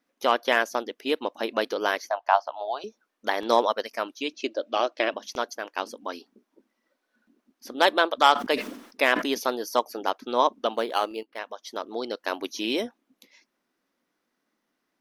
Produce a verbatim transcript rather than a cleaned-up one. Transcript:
cho cha son để phiếp một phẩy bảy đô la năm cao sáu mối đại nom ở Việt Nam chia chia từ đó cả bọc nó năm cao sáu bảy sầm nay ban bắt đầu cái cà phê son để sọc sản phẩm nó đầm bay ở miền Nam bọc nó muối ở Campuchia